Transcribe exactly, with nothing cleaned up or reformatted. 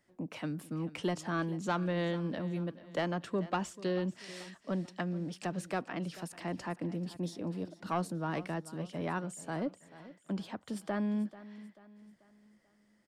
kämpfen, klettern, sammeln, irgendwie mit der Natur basteln. Und ähm, ich glaube, es gab eigentlich fast keinen Tag, in dem ich nicht irgendwie draußen war, egal zu welcher Jahreszeit. Und ich habe das dann